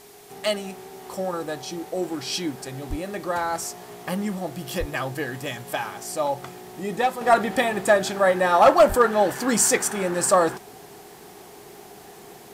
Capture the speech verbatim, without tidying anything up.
any corner that you overshoot, and you'll be in the grass, and you won't be getting out very damn fast. So you definitely got to be paying attention right now. I went for an old three sixty in this R